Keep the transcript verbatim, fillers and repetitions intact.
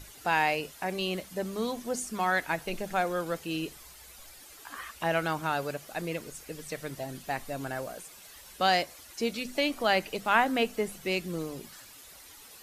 by, I mean, the move was smart. I think if I were a rookie, I don't know how I would have, I mean, it was, it was different then, back then when I was. But did you think, like, if I make this big move